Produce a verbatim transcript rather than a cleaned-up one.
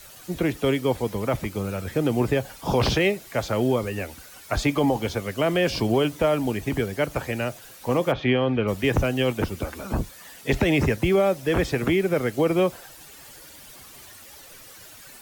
Centro Histórico Fotográfico de la región de Murcia, José Casaú Avellán, así como que se reclame su vuelta al municipio de Cartagena con ocasión de los diez años de su traslado. Esta iniciativa debe servir de recuerdo